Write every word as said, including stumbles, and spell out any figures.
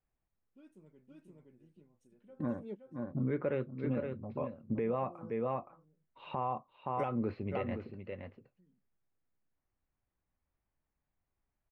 うん。うん、上からよっつめなのが、ベは、ベは、ハ、ハ、ラングスみたいなやつ、みたいなやつだ。